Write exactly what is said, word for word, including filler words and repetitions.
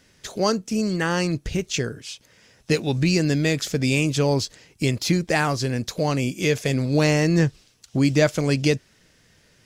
twenty-nine pitchers that will be in the mix for the Angels in two thousand twenty if and when we definitely get